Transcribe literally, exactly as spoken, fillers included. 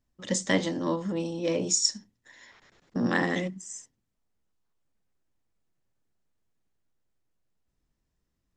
prestar de novo e é isso. Mas